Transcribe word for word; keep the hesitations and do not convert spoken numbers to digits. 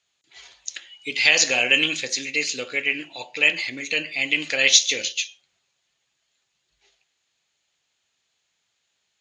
It has gardening facilities located in Auckland, Hamilton and in Christchurch.